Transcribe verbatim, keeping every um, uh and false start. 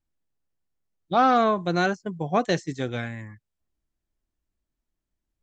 हाँ, बनारस में बहुत ऐसी जगह हैं।